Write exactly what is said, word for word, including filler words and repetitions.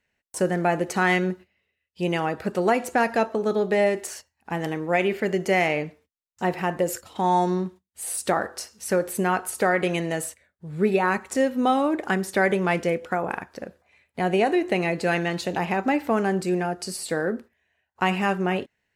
So then by the time, you know, I put the lights back up a little bit and then I'm ready for the day, I've had this calm start. So it's not starting in this reactive mode. I'm starting my day proactive. Now, the other thing I do, I mentioned, I have my phone on Do Not Disturb. I have my